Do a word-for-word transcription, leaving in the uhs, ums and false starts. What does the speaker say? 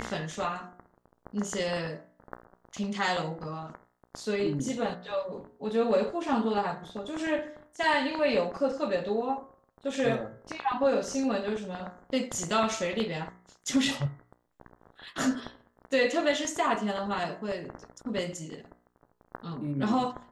粉刷那些亭台楼阁，所以基本就、嗯、我觉得维护上做的还不错。就是现在因为游客特别多，就是经常会有新闻，就是什么被挤到水里边，就是对，特别是夏天的话也会特别挤。嗯，然后